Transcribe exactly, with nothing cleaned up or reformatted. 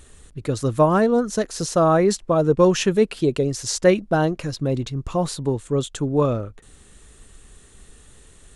because the violence exercised by the Bolsheviki against the state bank has made it impossible for us to work.